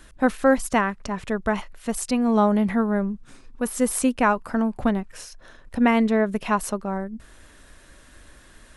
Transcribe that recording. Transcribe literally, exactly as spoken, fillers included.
Her first act after breakfasting alone in her room was to seek out Colonel Quinnox, commander of the castle guard.